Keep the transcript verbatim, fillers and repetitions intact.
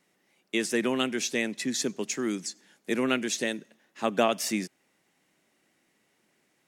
is they don't understand two simple truths. They don't understand how God sees